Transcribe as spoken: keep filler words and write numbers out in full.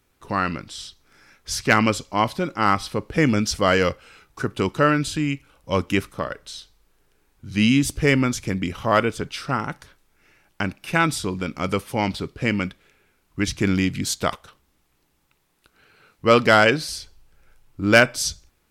requirements. Scammers often ask for payments via cryptocurrency or gift cards. These payments can be harder to track and cancel than other forms of payment, which can leave you stuck. Well, guys, let's